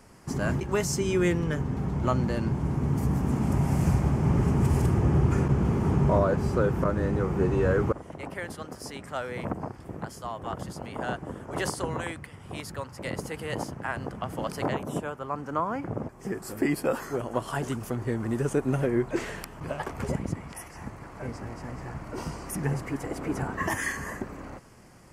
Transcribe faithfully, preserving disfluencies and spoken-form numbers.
We'll see you in London. Oh, it's so funny in your video. Yeah, Kieran's gone to see Chloe at Starbucks just to meet her. We just saw Luke, he's gone to get his tickets, and I thought I'd take Ellie to show the London Eye. It's Peter. We're, we're hiding from him and he doesn't know. See, there's Peter, it's Peter.